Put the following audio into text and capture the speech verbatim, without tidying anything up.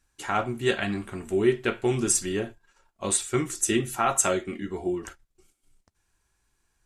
Haben wir einen Konvoi der Bundeswehr aus fünfzehn Fahrzeugen überholt.